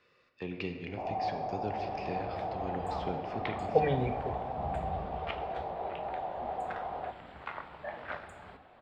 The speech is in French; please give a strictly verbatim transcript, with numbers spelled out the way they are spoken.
Elle gagne l'affection d'Adolf Hitler, dont elle reçoit une photographie. Domenico.